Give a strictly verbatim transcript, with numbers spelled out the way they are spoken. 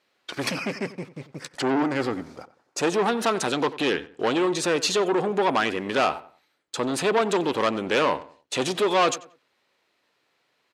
좋은 해석입니다. 제주 환상 자전거길 원희룡 지사의 치적으로 홍보가 많이 됩니다. 저는 세 번 정도 돌았는데요. 제주도가